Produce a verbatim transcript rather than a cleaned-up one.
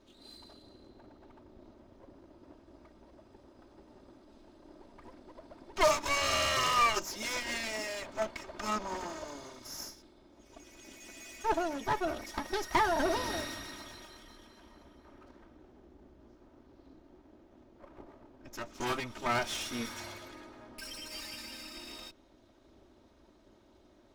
¡Vamos! ¡Yeah! ¡Fucking vamos! ¡Vamos, vamos! ¡Haz power! It's a floating class sheet.